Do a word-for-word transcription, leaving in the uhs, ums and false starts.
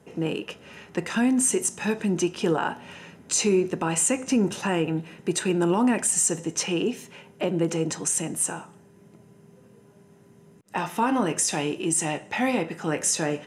technique, the cone sits perpendicular to the bisecting plane between the long axis of the teeth and the dental sensor. Our final X-ray is a periapical X-ray